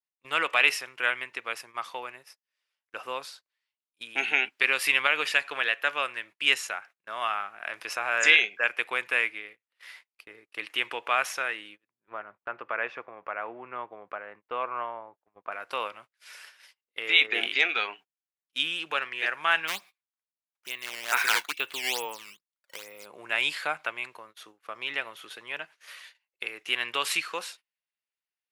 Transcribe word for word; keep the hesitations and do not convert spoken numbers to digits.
no lo parecen, realmente parecen más jóvenes los dos. Y, uh-huh. Pero sin embargo ya es como la etapa donde empieza, ¿no? A, a empezar a sí. darte cuenta de que, que, que el tiempo pasa y, bueno, tanto para ellos como para uno, como para el entorno, como para todo, ¿no? Eh, sí, te entiendo. Y, bueno, mi hermano tiene, hace Ajá. poquito tuvo eh, una hija también con su familia, con su señora. Eh, tienen dos hijos.